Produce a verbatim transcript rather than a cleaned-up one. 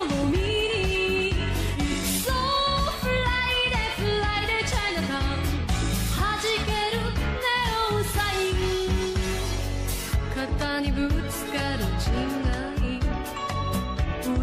follow me. So fly there, fly there, Chinatown. 弾けるネオンサイン。肩にぶつかる